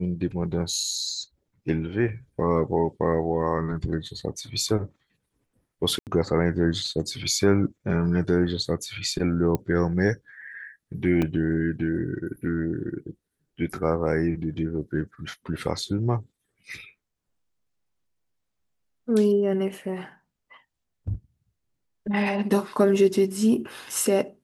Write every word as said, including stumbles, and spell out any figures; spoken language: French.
une dépendance élevée par rapport, par rapport à l'intelligence artificielle. Parce que grâce à l'intelligence artificielle, euh, l'intelligence artificielle leur permet de, de, de, de, de travailler, de développer plus, plus facilement. Oui, en effet. Euh, donc, comme je te dis, c'est